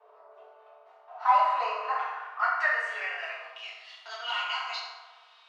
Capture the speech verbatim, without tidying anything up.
High ഫ്ലെയിമിൽ ഒറ്റ whistle വരുന്നവരെ കുക്ക് ചെയ്യുക. അപ്പോൾ നമ്മൾ അട